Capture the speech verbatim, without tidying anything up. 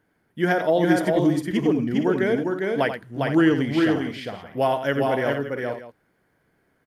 You had all you of these people, these people, people who knew were good, were good, like like really, really shine, while everybody, while else, everybody else.